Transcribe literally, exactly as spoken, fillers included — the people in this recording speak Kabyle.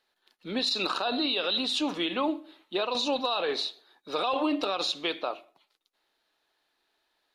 Mmi-s n xali yeɣli s uvilu yerreẓ uḍar-is, dɣa wwin-t ɣer sbiṭar.